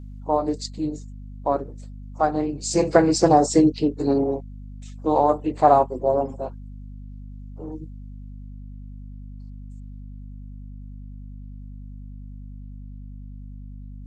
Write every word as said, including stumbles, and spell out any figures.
College की और financial condition ऐसे ही ठीक नहीं है, तो और भी खराब हो जाएगा मेरा। तो